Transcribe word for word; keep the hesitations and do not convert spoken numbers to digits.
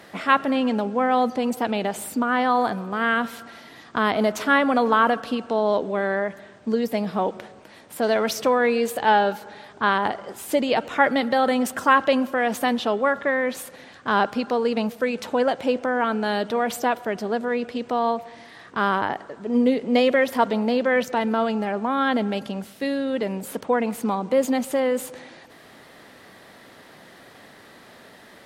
happening in the world, things that made us smile and laugh, uh, in a time when a lot of people were losing hope. So there were stories of uh, city apartment buildings clapping for essential workers, uh, people leaving free toilet paper on the doorstep for delivery people, uh, new neighbors helping neighbors by mowing their lawn and making food and supporting small businesses.